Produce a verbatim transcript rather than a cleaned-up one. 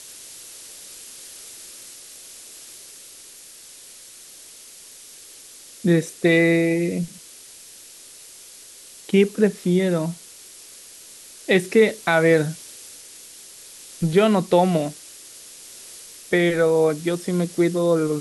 Este, ¿qué prefiero? Es que, a ver, yo no tomo, pero yo sí me cuido